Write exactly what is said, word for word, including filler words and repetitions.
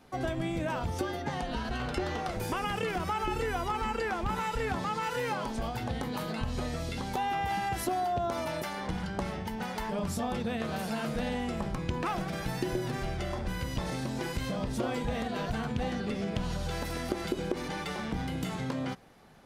Te mira. Soy de la grande. Mano arriba, mano arriba, mano arriba, mano arriba, mano arriba. Soy de la grande. Eso. Yo soy de la grande. ¡Oh! Yo soy de la grande liga.